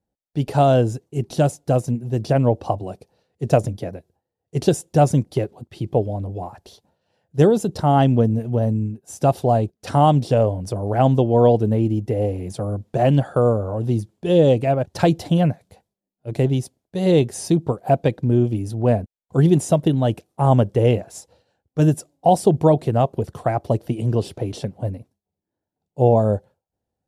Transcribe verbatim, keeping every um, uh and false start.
because it just doesn't, the general public, it doesn't get it. It just doesn't get what people want to watch. There was a time when when stuff like Tom Jones or Around the World in eighty days or Ben-Hur or these big, Titanic, okay, these big, super epic movies went, or even something like Amadeus. But it's also broken up with crap like The English Patient winning, or